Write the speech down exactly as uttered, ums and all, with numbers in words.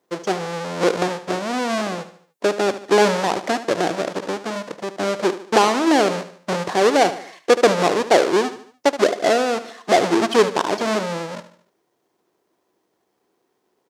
Chồng bị bạc đó, cô ta làm mọi cách để bảo vệ cho đứa con của cô ta. Thì đó là mình thấy là cái tình mẫu tử rất dễ đạo diễn truyền tải cho mình